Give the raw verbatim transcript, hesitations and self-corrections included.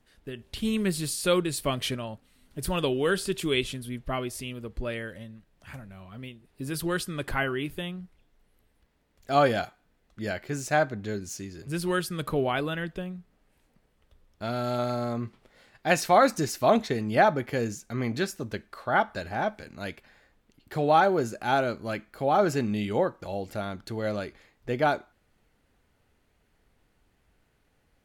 The team is just so dysfunctional. It's one of the worst situations we've probably seen with a player. And I don't know. I mean, is this worse than the Kyrie thing? Oh, yeah. Yeah, because it's happened during the season. Is this worse than the Kawhi Leonard thing? Um, as far as dysfunction, yeah, because, I mean, just the, the crap that happened. Like, Kawhi was out of, like, Kawhi was in New York the whole time to where, like, they got